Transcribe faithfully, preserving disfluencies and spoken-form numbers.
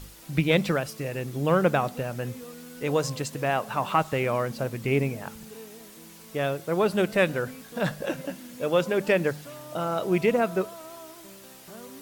be interested and learn about them. And it wasn't just about how hot they are inside of a dating app. Yeah, there was no Tinder. There was no Tinder. Uh, we did have the